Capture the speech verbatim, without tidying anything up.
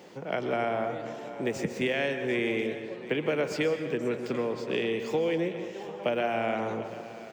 a las necesidades de preparación de nuestros eh, jóvenes para